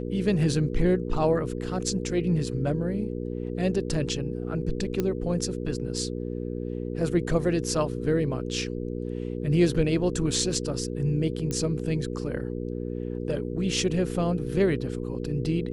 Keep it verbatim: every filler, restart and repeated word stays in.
Even his impaired power of concentrating his memory and attention on particular points of business has recovered itself very much, and he has been able to assist us in making some things clear that we should have found very difficult indeed